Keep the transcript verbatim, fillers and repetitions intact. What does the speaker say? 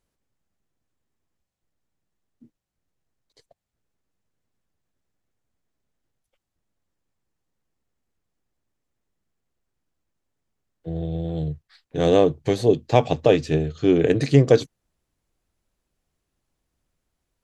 어, 야, 나 벌써 다 봤다 이제 그 엔드게임까지